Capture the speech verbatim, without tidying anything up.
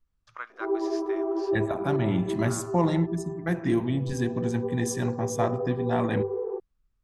para lidar com esses temas. Exatamente, mas Ah, polêmica sempre vai ter. Eu vim dizer, por exemplo, que nesse ano passado teve na Alemanha